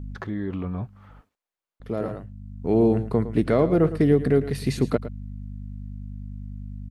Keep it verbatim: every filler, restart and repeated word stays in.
escribirlo, ¿no? Claro. Uh, complicado, pero es que yo creo que si su